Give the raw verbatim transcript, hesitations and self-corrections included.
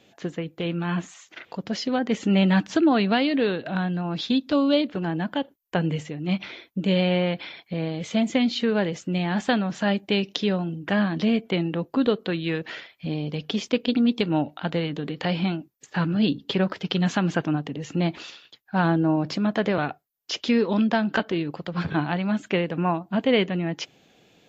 続いています。今年はですね、夏もいわゆるあのヒートウェーブがなかったんですよね。で、えー、先々週はですね、朝の最低気温が れいてんろくどという、えー、歴史的に見てもアデレードで大変寒い記録的な寒さとなってですね、あの巷では地球温暖化という言葉がありますけれども、アデレードには地